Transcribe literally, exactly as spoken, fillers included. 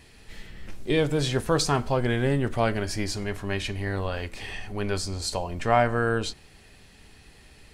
If this is your first time plugging it in, you're probably going to see some information here like Windows is installing drivers.